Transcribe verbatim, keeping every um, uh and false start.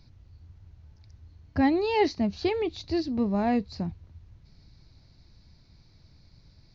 конечно все мечты сбываются